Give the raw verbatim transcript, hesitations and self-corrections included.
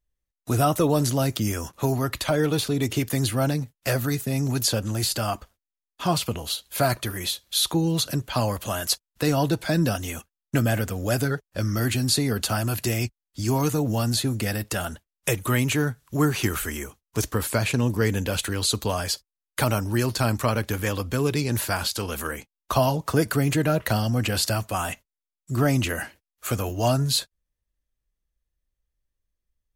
Without the ones like you, who work tirelessly to keep things running, everything would suddenly stop. Hospitals, factories, schools, and power plants, they all depend on you. No matter the weather, emergency, or time of day, you're the ones who get it done. At Grainger, we're here for you with professional-grade industrial supplies. Count on real-time product availability and fast delivery. Call, click Grainger dot com, or just stop by. Grainger, for the ones